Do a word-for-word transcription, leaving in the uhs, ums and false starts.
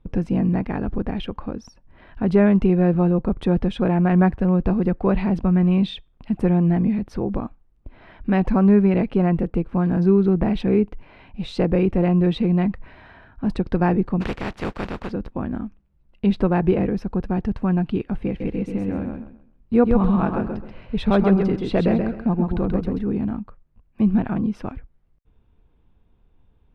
az ilyen megállapodásokhoz. A Gerontével való kapcsolata során már megtanulta, hogy a kórházba menés egyszerűen nem jöhet szóba. Mert ha a nővérek jelentették volna az úzódásait és sebeit a rendőrségnek, az csak további komplikációkat okozott volna, és további erőszakot váltott volna ki a férfi részéről. Jobb, Jobb ha hallgat, és hagyja, hogy sebek maguktól begyógyuljanak, mint már annyiszor.